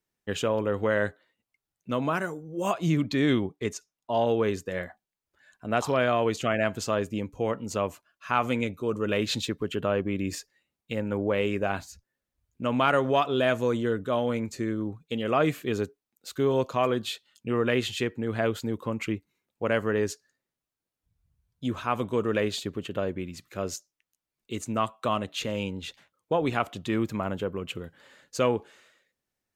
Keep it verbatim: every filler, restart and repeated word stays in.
your shoulder, where no matter what you do, it's always there. And that's why I always try and emphasize the importance of having a good relationship with your diabetes, in the way that no matter what level you're going to in your life, is it school, college, new relationship, new house, new country, whatever it is, you have a good relationship with your diabetes, because it's not going to change what we have to do to manage our blood sugar. So